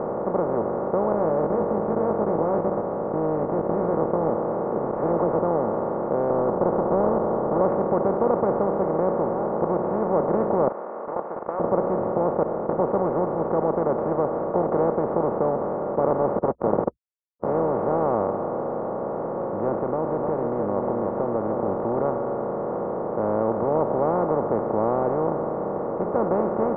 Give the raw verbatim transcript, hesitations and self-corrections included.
no Brasil. Então, é, nesse sentido, essa linguagem que, que esses livros são uma questão é, pressupõe, eu acho importante toda a pressão no segmento produtivo, agrícola, do nosso estado, para que a gente possa, que possamos juntos buscar uma alternativa concreta e solução para a nossa proposta. Eu já, de antemão, determino a Comissão da Agricultura, é, o bloco agropecuário e também quem